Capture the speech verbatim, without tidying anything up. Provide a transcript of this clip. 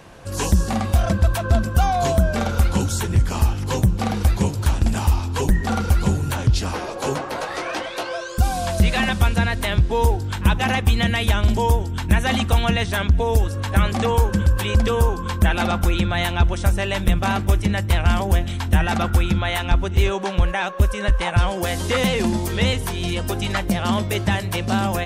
Go Senegal, go, go Ghana, go, go Niger, go. Tigana panzana tempo, agara binana yango, nazali Congolais j'impose, tantôt, plutôt. Talaba koi mayanga po chancele memba koti na terrain ouais. Talaba koi mayanga po teo bongonda koti na terrain ouais. Teo Messi koti na terrain on pétane débat ouais.